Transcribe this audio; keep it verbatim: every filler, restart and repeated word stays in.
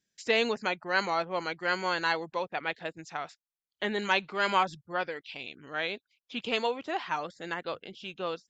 staying with my grandma as well. My grandma and I were both at my cousin's house. And then my grandma's brother came, right? She came over to the house and I go and she goes,